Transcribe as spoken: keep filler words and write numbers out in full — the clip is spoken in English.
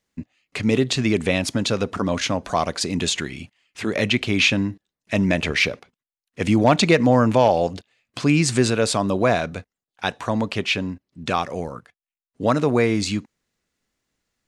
committed to the advancement of the promotional products industry through education and mentorship. If you want to get more involved, please visit us on the web at promo kitchen dot org. One of the ways you